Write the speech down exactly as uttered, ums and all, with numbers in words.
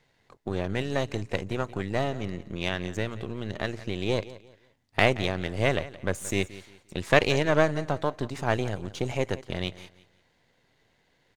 ويعمل لك التقديمة كلها من يعني زي ما تقول من الألف للياء، عادي يعملها لك. بس الفرق هنا بقى ان انت هتقعد تضيف عليها وتشيل حتت. يعني